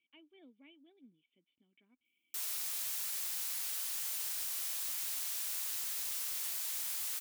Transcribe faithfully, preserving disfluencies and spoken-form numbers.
I will, right willingly, said Snowdrop.